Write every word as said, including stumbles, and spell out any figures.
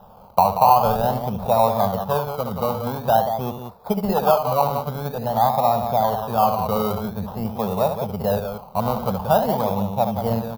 Our Father then can showers on the coast and the birds use that to keep you wet morning food, and then afternoon showers throughout the birds you can see for the rest of the day. And then for the heavy rain comes in